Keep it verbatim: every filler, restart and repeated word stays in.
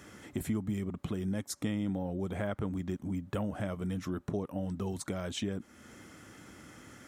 if he'll be able to play next game or what happened. We did we don't have an injury report on those guys yet.